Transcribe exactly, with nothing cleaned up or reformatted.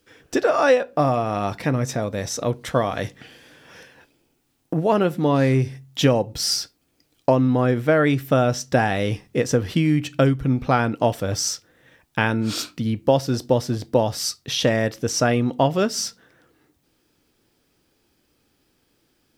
Did I? Ah, uh, can I tell this? I'll try. One of my jobs on my very first day, it's a huge open plan office, and the boss's boss's boss shared the same office.